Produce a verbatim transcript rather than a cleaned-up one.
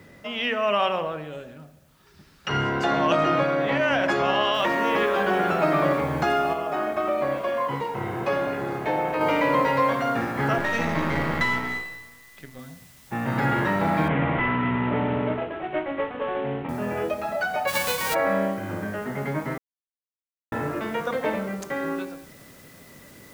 이야라라라야. 자기의 자기의 Keep going.